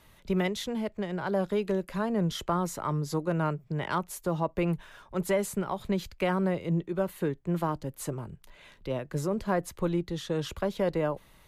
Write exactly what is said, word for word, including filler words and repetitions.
Die Menschen hätten in aller Regel keinen Spaß am sogenannten Ärztehopping und säßen auch nicht gerne in überfüllten Wartezimmern. Der gesundheitspolitische Sprecher der